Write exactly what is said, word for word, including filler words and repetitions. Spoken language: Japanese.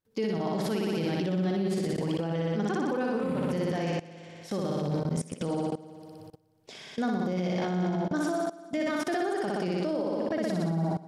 っていうのは遅いっていうのはいろんなニュースでこう言われる、まあ、多分これはグローバル全体そうだと思うんですけど、なのであの、まあ、そで、まあ、それはなぜかっていうとやっぱりその